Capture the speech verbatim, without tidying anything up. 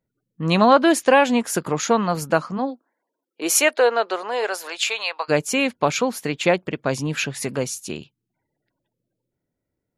Немолодой стражник сокрушенно вздохнул и, сетуя на дурные развлечения богатеев, пошел встречать припозднившихся гостей.